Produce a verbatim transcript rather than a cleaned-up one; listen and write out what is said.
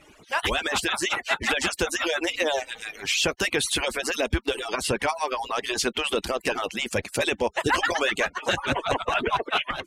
Oui, mais je te dis, je voulais juste te dire, René, euh, je suis certain que si tu refaisais la pub de Laurent Secor, on engraissait tous de trente à quarante livres. Fait qu'il fallait pas. T'es trop convaincant.